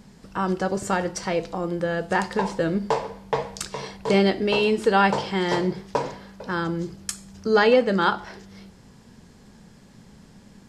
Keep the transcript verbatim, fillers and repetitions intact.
um, double-sided tape on the back of them, then it means that I can um, layer them up